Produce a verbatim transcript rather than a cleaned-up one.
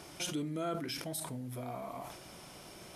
De meubles, je pense qu'on va